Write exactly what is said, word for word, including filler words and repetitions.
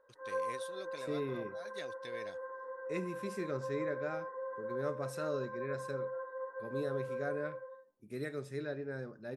Usted, eso es lo que le va a Sí, cobrar, ya usted verá. es difícil conseguir acá, porque me ha pasado de querer hacer comida mexicana y quería conseguir la harina de, la